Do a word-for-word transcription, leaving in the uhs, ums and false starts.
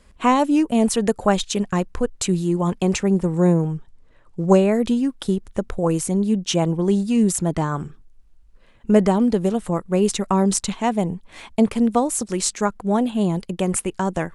Have you answered the question I put to you on entering the room? Where do you keep the poison you generally use, madame? Madame de Villefort raised her arms to heaven and convulsively struck one hand against the other.